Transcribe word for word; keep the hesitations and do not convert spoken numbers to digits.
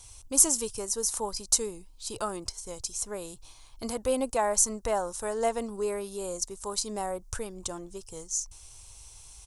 Missus Vickers was forty-two, she owned thirty-three, and had been a garrison belle for eleven weary years before she married prim John Vickers.